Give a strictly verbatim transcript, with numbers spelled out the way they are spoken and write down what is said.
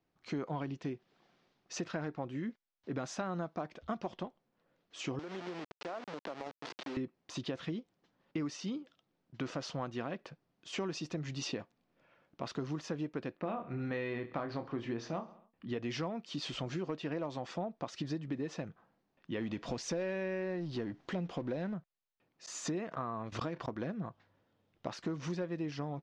que, en réalité, c'est très répandu, eh bien, ça a un impact important sur le milieu médical, notamment tout ce qui est psychiatrie, et aussi, de façon indirecte, sur le système judiciaire. Parce que vous le saviez peut-être pas, mais par exemple aux U S A, il y a des gens qui se sont vus retirer leurs enfants parce qu'ils faisaient du B D S M. Il y a eu des procès, il y a eu plein de problèmes. C'est un vrai problème, parce que vous avez des gens